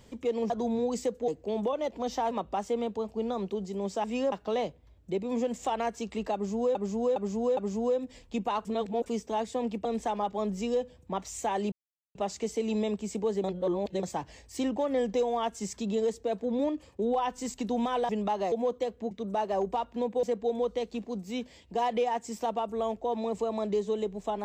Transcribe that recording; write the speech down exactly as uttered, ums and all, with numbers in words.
Et puis nous avons mourir c'est pour qu'on honnêtement charge m'a passer mes points que non tout dit non ça vire clair depuis me jeune fanatique qui cap jouer jouer jouer jouer qui pas mon frustration qui prend ça m'a prendre dire m'a sali parce que c'est lui même qui supposé dans long de ça s'il connaît le un artiste qui a respect pour monde ou artiste qui tout mal une bagaille promoteur pour toute bagaille ou pas non c'est promoteur qui pour dire garder artiste là pas encore moi vraiment désolé pour fanatique